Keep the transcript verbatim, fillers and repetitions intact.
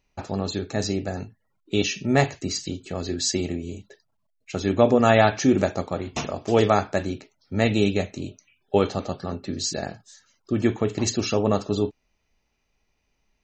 von az ő kezében, és megtisztítja az ő szérűjét, és az ő gabonáját csűrbe takarítja, a polyvát pedig megégeti oldhatatlan tűzzel. Tudjuk, hogy Krisztusra vonatkozó